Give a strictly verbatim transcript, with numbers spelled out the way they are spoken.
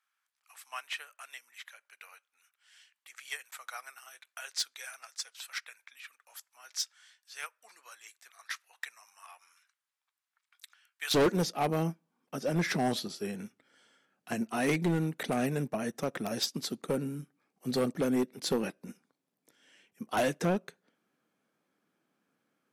auf manche Annehmlichkeit bedeuten, die wir in Vergangenheit allzu gern als selbstverständlich und oftmals sehr unüberlegt in Anspruch genommen haben. Wir sollten es aber als eine Chance sehen, einen eigenen kleinen Beitrag leisten zu können, unseren Planeten zu retten. Im Alltag